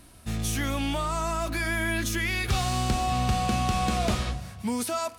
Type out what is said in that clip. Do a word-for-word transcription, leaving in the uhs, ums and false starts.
주먹을 쥐고 무섭게